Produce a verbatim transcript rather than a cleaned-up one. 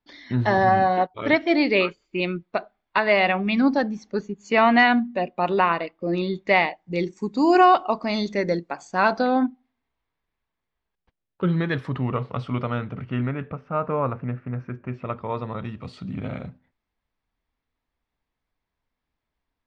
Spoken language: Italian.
Eh, Vai. preferiresti pa- avere un minuto a disposizione per parlare con il te del futuro o con il te del passato? Con il me del futuro, assolutamente, perché il me del passato alla fine è fine a se stessa la cosa, magari gli posso dire